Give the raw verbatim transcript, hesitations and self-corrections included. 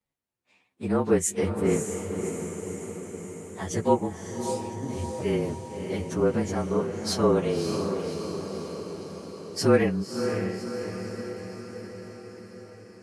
Y no, pues, este, hace poco, este, estuve pensando sobre, sobre,